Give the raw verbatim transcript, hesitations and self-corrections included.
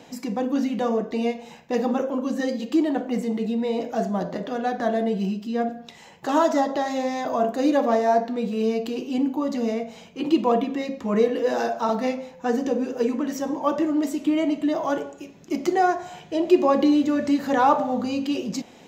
इसके बरगुज़ीदा होते हैं, पैगम्बर उनको यकीनन अपनी ज़िंदगी में आज़माता है। तो अल्लाह ताला ने यही किया। कहा जाता है और कई रवायात में ये है कि इनको जो है इनकी बॉडी पे फोड़े आ गए हज़रत अय्यूब अलैहिस्सलाम, और फिर उनमें से कीड़े निकले और इतना इनकी बॉडी जो थी ख़राब हो गई कि